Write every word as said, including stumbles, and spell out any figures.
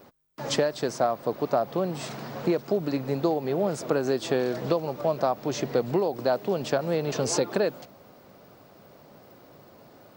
Ceea ce s-a făcut atunci e public din două mii unsprezece, domnul Ponta a pus și pe blog de atunci, nu e niciun secret.